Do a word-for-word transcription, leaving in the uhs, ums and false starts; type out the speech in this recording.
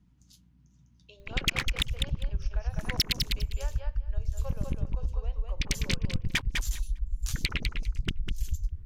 Inork ez kezkeni euskarazko Wikipediak noizko lortuko zuen kopuru hori.